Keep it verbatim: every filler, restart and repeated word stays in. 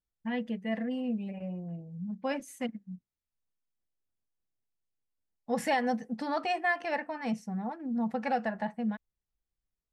Ay, qué terrible. No puede ser. O sea, no, te- tú no tienes nada que ver con eso, ¿no? No fue que lo trataste mal.